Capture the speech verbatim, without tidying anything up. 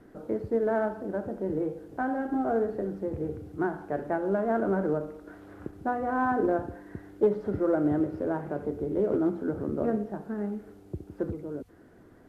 E se la grapatele, all'amore senza lì, ma scarcalla la maruot, la yalla, e su la mia messa la grapatele, o non sulla rondola.